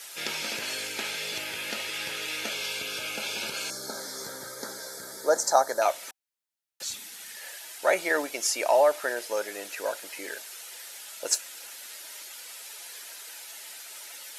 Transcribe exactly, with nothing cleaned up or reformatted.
Let's talk about printers. Right here we can see all our printers loaded into our computer. Let's